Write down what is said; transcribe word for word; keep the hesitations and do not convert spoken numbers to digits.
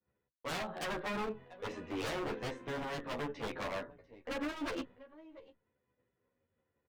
Well, everybody, this is the end of this Thermite Public Takeover. And I believe that you...